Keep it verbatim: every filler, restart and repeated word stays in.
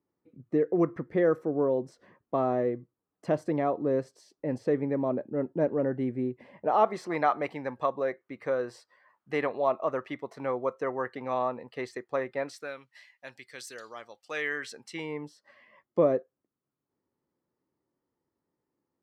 there would prepare for Worlds by testing out lists and saving them on Netrunner D V, and obviously not making them public because they don't want other people to know what they're working on in case they play against them, and because there are rival players and teams. But